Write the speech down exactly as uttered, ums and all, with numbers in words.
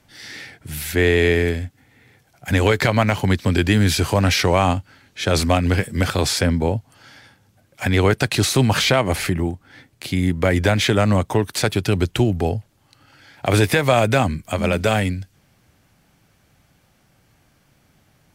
ואני רואה כמה אנחנו מתמודדים עם זיכרון השואה, שהזמן מחרסם בו. אני רואה את הכרסום עכשיו אפילו, כי בעידן שלנו הכל קצת יותר בטורבו, אבל זה טבע האדם, אבל עדיין,